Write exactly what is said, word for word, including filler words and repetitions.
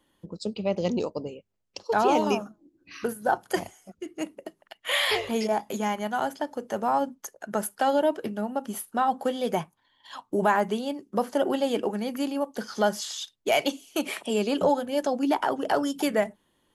ام كلثوم كفايه تغني اغنيه تاخد فيها الليل. اه بالظبط. هي يعني انا اصلا كنت بقعد بستغرب ان هما بيسمعوا كل ده، وبعدين بفضل اقول هي الاغنيه دي ليه ما بتخلصش يعني. هي ليه الاغنيه طويله قوي قوي كده؟